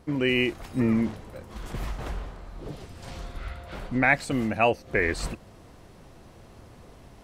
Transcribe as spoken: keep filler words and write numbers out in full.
the mm, maximum health based.